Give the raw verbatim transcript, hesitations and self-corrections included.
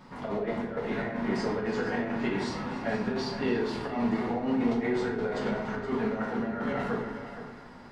Uh, laser handpiece, a laser handpiece, and this is from the only laser that's been approved in North America for